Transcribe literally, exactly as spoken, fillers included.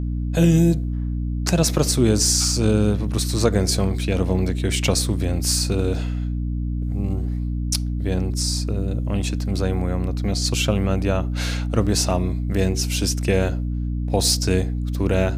Teraz pracuję z, po prostu z agencją P R-ową od jakiegoś czasu, więc, więc oni się tym zajmują. Natomiast social media robię sam, więc wszystkie posty, które